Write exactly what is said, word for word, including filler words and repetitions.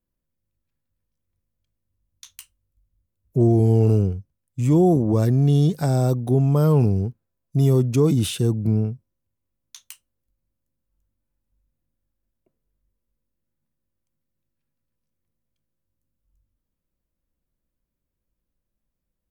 Oòrùn yóò wà ní aago márùn-ún ní ọjọ́ Ìṣẹ́gun.